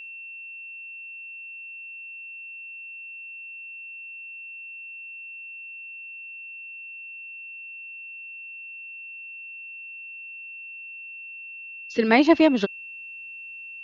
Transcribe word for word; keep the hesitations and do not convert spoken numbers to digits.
بس المعيشة فيها مش